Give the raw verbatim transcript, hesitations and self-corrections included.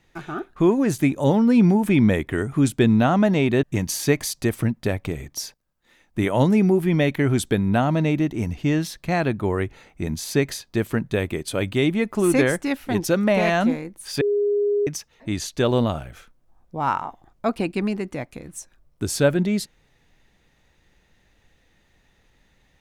Uh-huh. Who is the only movie maker who's been nominated in six different decades? The only movie maker who's been nominated in his category in six different decades. So I gave you a clue six there. Six different It's a man. Decades. Six decades. He's still alive. Wow. Okay, give me the decades. The seventies,